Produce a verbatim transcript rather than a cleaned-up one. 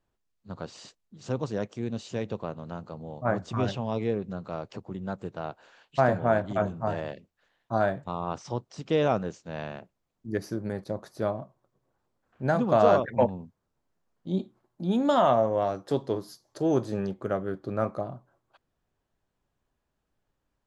なんかし、それこそ野球の試合とかのなんかもう、はい、モチベーションを上げるなんか曲になってた人はいはいもいるんはいはい。で、はい。ああ、そっち系なんですね。です、めちゃくちゃ。なんか、でもじゃあ、でも、うん。い、今はちょっと当時に比べると、なんか、